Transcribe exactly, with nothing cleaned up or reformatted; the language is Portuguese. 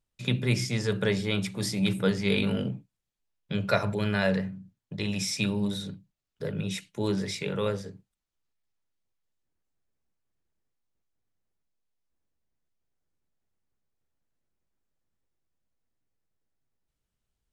que precisa para a gente conseguir fazer aí um, um carbonara delicioso da minha esposa cheirosa?